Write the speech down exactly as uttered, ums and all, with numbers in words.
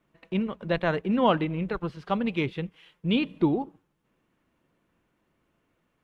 in, that are involved in inter-process communication need to